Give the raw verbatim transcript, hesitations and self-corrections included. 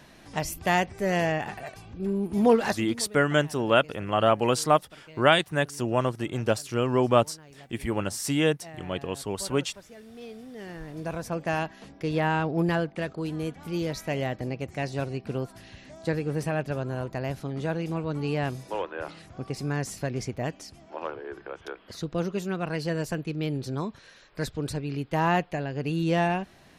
ha estat eh, molt... The experimental lab in Mladá Boleslav, right next to one of the industrial robots. If you want to see it, you might also switch. Especialment eh, hem de ressaltar que hi ha un altre cuiner triestallat, en aquest cas Jordi Cruz. Jordi Cruz està a l'altra banda del telèfon. Jordi, molt bon dia. Molt bon dia. Moltíssimes felicitats. Molt agraït, gràcies. Suposo que és una barreja de sentiments, no? Responsabilitat, alegria...